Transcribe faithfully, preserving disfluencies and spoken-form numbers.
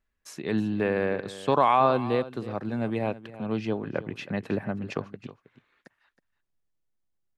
ال- السرعة اللي هي بتظهر لنا بيها التكنولوجيا والابليكيشنات اللي احنا بنشوفها دي.